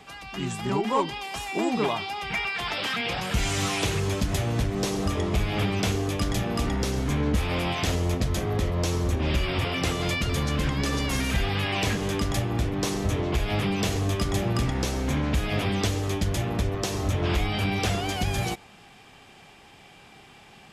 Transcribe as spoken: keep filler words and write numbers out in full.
Iz drugog ugla.